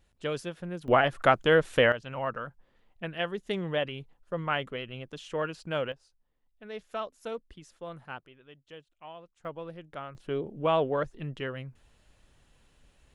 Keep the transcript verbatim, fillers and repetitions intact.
Joseph and his wife got their affairs in order, and everything ready for migrating at the shortest notice, and they felt so peaceful and happy that they judged all the trouble they had gone through well worth enduring.